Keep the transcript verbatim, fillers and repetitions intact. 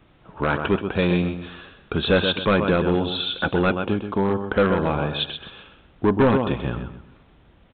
racked with pain, possessed by devils, epileptic or paralyzed, were brought to him.